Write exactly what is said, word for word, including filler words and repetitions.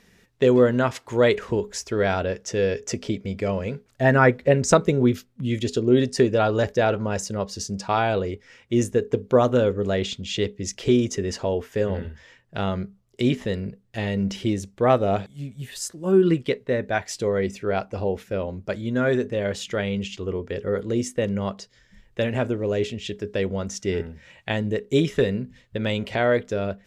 there were enough great hooks throughout it to to keep me going. And I and something we've you've just alluded to that I left out of my synopsis entirely is that the brother relationship is key to this whole film. Mm. Um, Ethan and his brother, you, you slowly get their backstory throughout the whole film, but you know that they're estranged a little bit, or at least they're not, they don't have the relationship that they once did. Mm. And that Ethan, the main character,